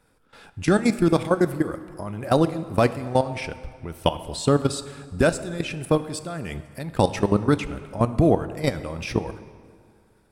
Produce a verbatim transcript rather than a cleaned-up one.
Journey through the heart of Europe on an elegant Viking longship with thoughtful service, destination-focused dining, and cultural enrichment on board and on shore.